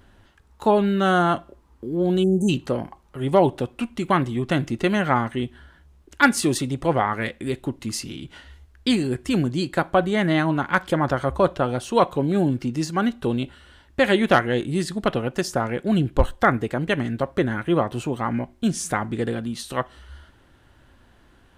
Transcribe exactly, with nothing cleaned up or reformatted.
con un invito rivolto a tutti quanti gli utenti temerari ansiosi di provare le Q T C I. Il team di K D E Neon ha chiamato a raccolta la sua community di smanettoni per aiutare gli sviluppatori a testare un importante cambiamento appena arrivato sul ramo instabile della distro.